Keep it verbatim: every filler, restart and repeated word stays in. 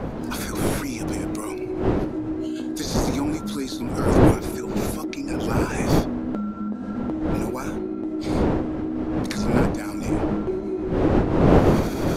I feel free up here, bro. This is the only place on Earth where I feel fucking alive. You know why? Because I'm not down there.